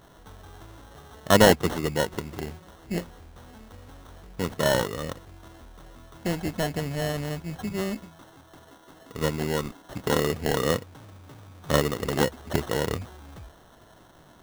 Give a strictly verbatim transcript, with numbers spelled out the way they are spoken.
I know it pushes a button too. Yeah. What's that like that? fifty seconds and fifty seconds. And then we want to go for that. I'm not gonna get, just I wanna